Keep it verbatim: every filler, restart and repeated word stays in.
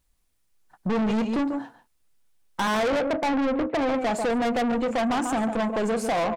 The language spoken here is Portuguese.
do mito. Aí eu pergunto, tem, a sua mãe tem muita informação para uma coisa só.